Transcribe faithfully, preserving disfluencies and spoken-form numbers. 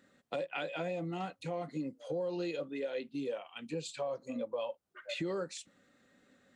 I, I, I am not talking poorly of the idea. I'm just talking about pure experience.